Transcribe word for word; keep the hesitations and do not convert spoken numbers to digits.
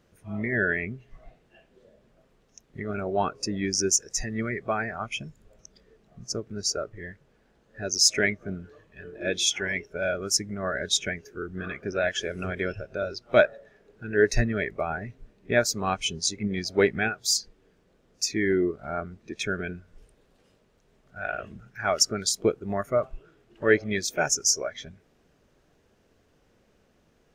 mirroring, you're going to want to use this attenuate by option. Let's open this up here. It has a strength and, and edge strength. Uh, let's ignore edge strength for a minute because I actually have no idea what that does. But under attenuate by, you have some options. You can use weight maps to um, determine um, how it's going to split the morph up, or you can use facet selection.